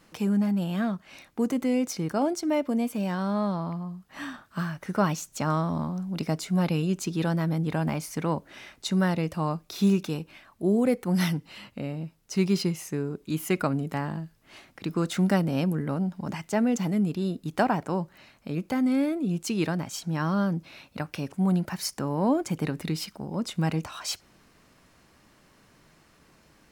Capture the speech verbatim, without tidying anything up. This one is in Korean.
개운하네요. 모두들 즐거운 주말 보내세요. 아, 그거 아시죠? 우리가 주말에 일찍 일어나면 일어날수록 주말을 더 길게 오랫동안 예, 즐기실 수 있을 겁니다. 그리고 중간에 물론 뭐 낮잠을 자는 일이 있더라도 일단은 일찍 일어나시면 이렇게 굿모닝 팝스도 제대로 들으시고 주말을 더 쉽게